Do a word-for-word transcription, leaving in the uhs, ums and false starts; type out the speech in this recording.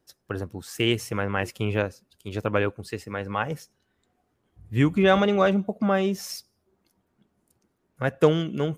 por exemplo, o C, C++, quem já, quem já trabalhou com C, C++, viu que já é uma linguagem um pouco mais... Não é tão, não,